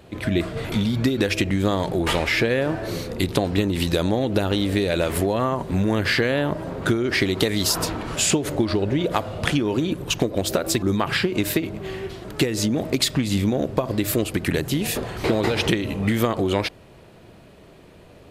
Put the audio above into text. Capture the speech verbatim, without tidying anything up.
L'idée d'acheter du vin aux enchères étant bien évidemment d'arriver à l'avoir moins cher que chez les cavistes. Sauf qu'aujourd'hui, a priori, ce qu'on constate, c'est que le marché est fait quasiment exclusivement par des fonds spéculatifs qui ont acheté du vin aux enchères.